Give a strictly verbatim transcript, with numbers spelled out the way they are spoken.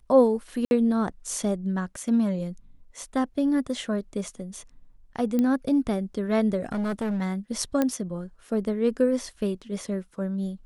"Oh, fear not," said Maximilian, stepping at a short distance. "I do not intend to render another man responsible for the rigorous fate reserved for me."